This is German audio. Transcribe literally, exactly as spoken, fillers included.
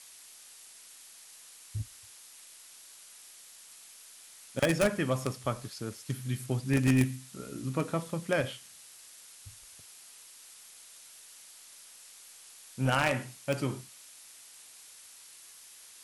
Ja, ich sag dir, was das Praktischste ist. Die, die, die, die, die Superkraft von Flash. Nein, also